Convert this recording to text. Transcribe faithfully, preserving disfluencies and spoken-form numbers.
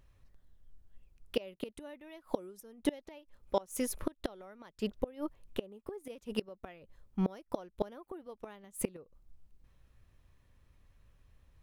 কেৰ্কেটুৱাৰ দৰে সৰু জন্তু এটাই পঁচিছ ফুট তলৰ মাটিত পৰিও কেনেকৈ জীয়াই থাকিব পাৰে মই কল্পনাও কৰিব পৰা নাছিলোঁ।